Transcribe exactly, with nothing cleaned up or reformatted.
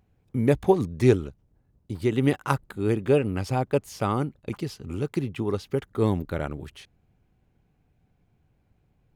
مےٚ پھوٚل دل ییٚلہ مےٚ اکھ کٲرۍگر نزاکت سان أکس لٔکرِ جوٗلس پیٹھ کٲم کران وُچھ۔